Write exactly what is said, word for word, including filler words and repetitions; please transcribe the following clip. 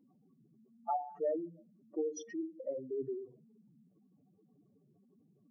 Upwell, Coast Street and Dodo.